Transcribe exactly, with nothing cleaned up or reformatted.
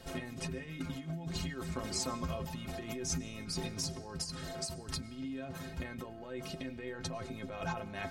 And today you will hear from some of the biggest names in sports, sports media, and the like, and they are talking about how to maximize